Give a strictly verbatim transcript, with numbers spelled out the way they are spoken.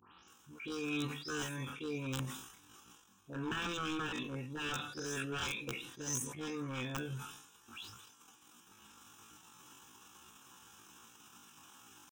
G seventeen. The monument is now to the right, its centennial.